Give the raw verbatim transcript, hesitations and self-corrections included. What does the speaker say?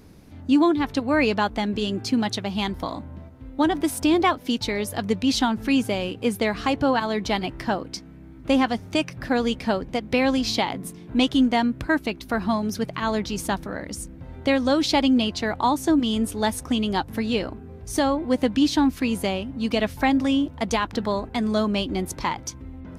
You won't have to worry about them being too much of a handful. One of the standout features of the Bichon Frise is their hypoallergenic coat. They have a thick, curly coat that barely sheds, making them perfect for homes with allergy sufferers. Their low-shedding nature also means less cleaning up for you. So, with a Bichon Frise, you get a friendly, adaptable, and low-maintenance pet.